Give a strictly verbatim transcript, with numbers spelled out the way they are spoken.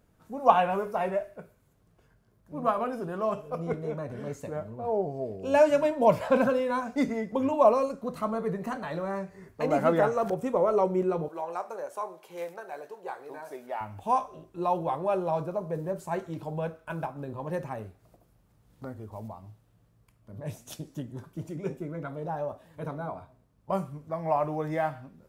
วุ่นวายนะเว็บไซต์เนี่ยวุ่นวายมากที่สุดในโลกนี่นี่ไม่ถึงไม่เสร็จโอ้โหแล้วยังไม่หมดนะนี่นะมึงรู้ว่าแล้วกูทำอะไรไปถึงขั้นไหนเลยนะไอ้นี่คือการระบบที่บอกว่าเรามีระบบรองรับตั้งแต่ซ่อมเคมตั้งแต่อะไรทุกอย่างนี่นะสิ่งอย่างเพราะเราหวังว่าเราจะต้องเป็นเว็บไซต์อีคอมเมิร์ซอันดับหนึ่งของประเทศไทยนั่นคือความหวังแต่ไม่จริงจริงจริงเรื่องจริงไม่ทำไม่ได้ว่ะไม่ทำได้ว่ะต้องรอดูเฮีย